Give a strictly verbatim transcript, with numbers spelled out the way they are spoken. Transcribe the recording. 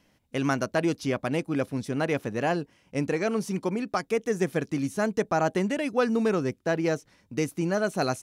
El mandatario chiapaneco y la funcionaria federal entregaron cinco mil paquetes de fertilizante para atender a igual número de hectáreas destinadas a la